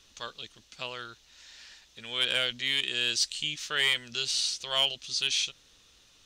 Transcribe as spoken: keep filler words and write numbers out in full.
partly propeller. And what I do is keyframe this throttle position